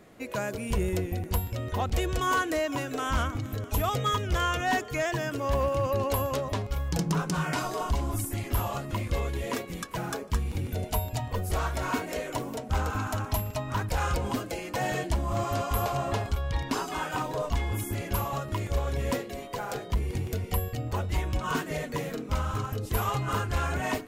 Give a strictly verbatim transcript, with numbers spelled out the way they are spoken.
Ikagiye Otimane mema Chioma mnare kelemo Amara wa musino di onye dikagi Otaka lerumba Akamu di nenuo Amara wa musino di onye dikagi Otimane mema Chioma mnare